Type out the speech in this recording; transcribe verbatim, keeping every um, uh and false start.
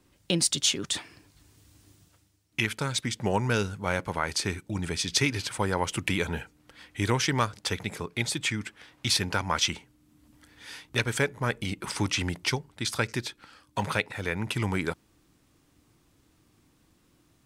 Institute. Efter at have spist morgenmad var jeg på vej til universitetet, hvor jeg var studerende. Hiroshima Technical Institute i Sendamachi. Jeg befandt mig i Fujimicho-distriktet, omkring halvanden kilometer